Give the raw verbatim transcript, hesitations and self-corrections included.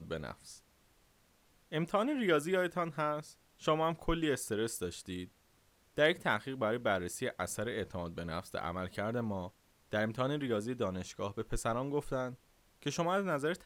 به نفس. امتحان ریاضی یادتان هست؟ شما هم کلی استرس داشتید. در یک تحقیق برای بررسی اثر اعتماد به نفس در عملکرد ما در امتحان ریاضی دانشگاه به پسران گفتن که شما از نظر